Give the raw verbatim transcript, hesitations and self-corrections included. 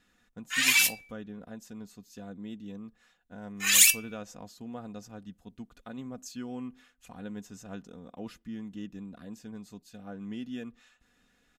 Man sieht es auch bei den einzelnen sozialen Medien. Ähm, man sollte das auch so machen, dass halt die Produktanimation, vor allem wenn es halt äh, ausspielen geht in einzelnen sozialen Medien,